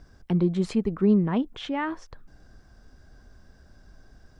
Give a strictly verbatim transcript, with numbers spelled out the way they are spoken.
"And did you see the Green Knight?" she asked.